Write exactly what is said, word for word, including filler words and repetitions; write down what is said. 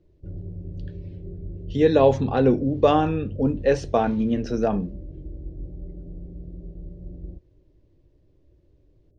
Hier laufen alle U-Bahn- und S-Bahn-Linien zusammen.